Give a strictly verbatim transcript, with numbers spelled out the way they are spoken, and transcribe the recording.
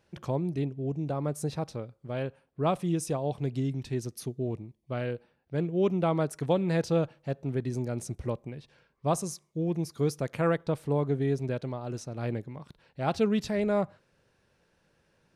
kommen, den Oden damals nicht hatte. Weil Ruffy ist ja auch eine Gegenthese zu Oden. Weil wenn Oden damals gewonnen hätte, hätten wir diesen ganzen Plot nicht. Was ist Odens größter Character-Flaw gewesen? Der hat immer alles alleine gemacht. Er hatte Retainer,